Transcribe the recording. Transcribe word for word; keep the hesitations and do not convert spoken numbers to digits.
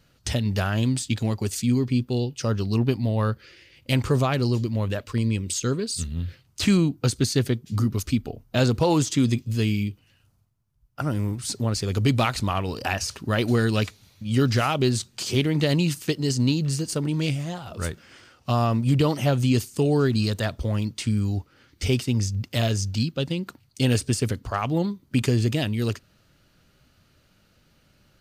ten dimes. You can work with fewer people, charge a little bit more, and provide a little bit more of that premium service mm-hmm. to a specific group of people, as opposed to the, the I don't even want to say like a big box model-esque, right? Where like your job is catering to any fitness needs that somebody may have. Right. Um, you don't have the authority at that point to take things as deep, I think, in a specific problem, because again, you're like,